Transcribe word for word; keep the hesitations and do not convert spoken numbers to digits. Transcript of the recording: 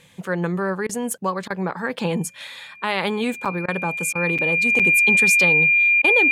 for a number of reasons while we're talking about hurricanes. I, and you've probably read about this already, but I do think it's interesting and